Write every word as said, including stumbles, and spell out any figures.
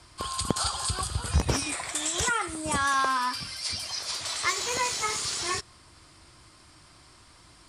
Lan ya. Arkadaşlar